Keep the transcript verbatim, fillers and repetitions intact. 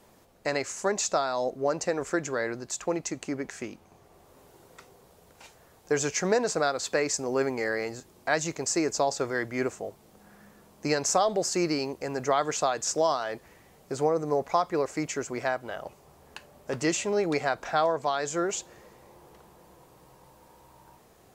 and a French style one ten refrigerator that's twenty-two cubic feet. There's a tremendous amount of space in the living area. As you can see, it's also very beautiful. The ensemble seating in the driver's side slide is one of the more popular features we have now. Additionally, we have power visors